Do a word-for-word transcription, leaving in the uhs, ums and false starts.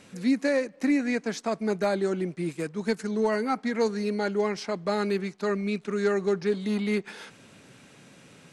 Vite tridhjetë e shtatë medalje olimpike, duke filluar nga Pirodhima, Luan Shabani, Viktor Mitru, Jorgo Xhelili,